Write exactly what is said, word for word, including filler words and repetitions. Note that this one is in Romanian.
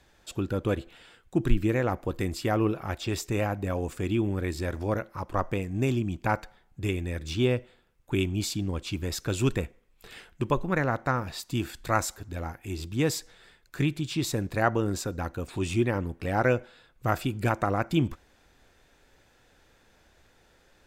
ascultători cu privire la potențialul acesteia de a oferi un rezervor aproape nelimitat de energie cu emisii nocive scăzute. După cum relata Steve Trask de la S B S, criticii se întreabă însă dacă fuziunea nucleară va fi gata la timp.